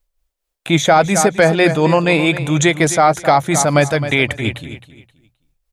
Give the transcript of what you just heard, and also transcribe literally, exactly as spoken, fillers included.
कि शादी से पहले दोनों ने एक दूजे के साथ काफी समय तक डेट भी की।